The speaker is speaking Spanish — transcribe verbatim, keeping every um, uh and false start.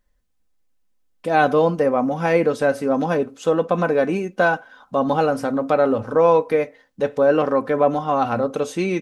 ¿Que ¿A dónde vamos a ir? O sea, si vamos a ir solo para Margarita, vamos a lanzarnos para Los Roques, después de Los Roques vamos a bajar a otro sitio.